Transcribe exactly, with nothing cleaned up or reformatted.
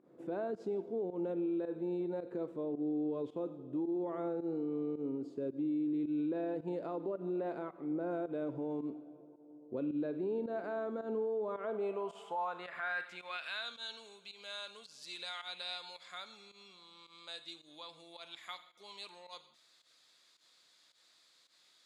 فاسقون الذين كفروا وصدوا عن سبيل الله أضل أعمالهم والذين آمنوا وعملوا الصالحات وآمنوا بما نزل على محمد وهو الحق من رب